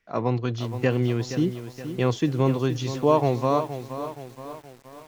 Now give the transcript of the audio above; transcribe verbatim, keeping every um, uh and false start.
à vendredi dernier aussi. Et ensuite, vendredi soir, on va